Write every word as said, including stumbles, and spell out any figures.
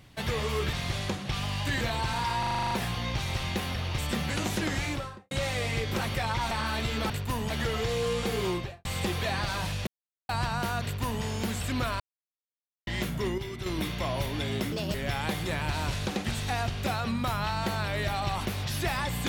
Буду полным огня, ведь это моя счастье.